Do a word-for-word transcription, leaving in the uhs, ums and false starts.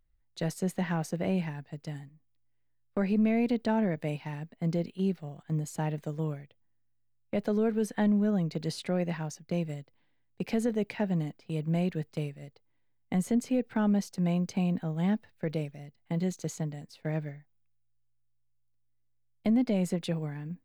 just as the house of Ahab had done. For he married a daughter of Ahab and did evil in the sight of the Lord. Yet the Lord was unwilling to destroy the house of David, because of the covenant he had made with David, and since he had promised to maintain a lamp for David and his descendants forever. In the days of Jehoram,